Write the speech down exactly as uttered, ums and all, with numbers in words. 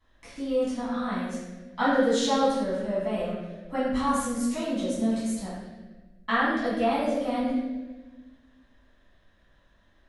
cleared her eyes, under the shelter of her veil, when passing strangers noticed her, and again and again